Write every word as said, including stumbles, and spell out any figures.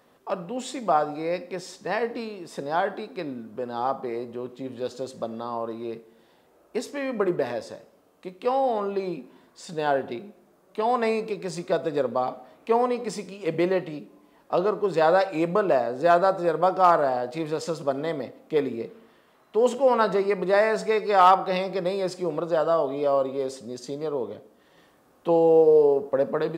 और दूसरी बात ये है कि सीनियरिटी सीनियरिटी के बिना पे जो चीफ जस्टिस बनना और ये इस पे भी बड़ी बहस है कि क्यों ओनली सीनियरिटी, क्यों नहीं कि किसी का तजर्बा, क्यों नहीं किसी की एबिलिटी। अगर कोई ज़्यादा एबल है, ज़्यादा तजर्बाकार है चीफ जस्टिस बनने में के लिए, तो उसको होना चाहिए, बजाय इसके कि आप कहें कि नहीं इसकी उम्र ज़्यादा हो गई और ये सीनियर हो गया। तो पढ़े पढ़े भी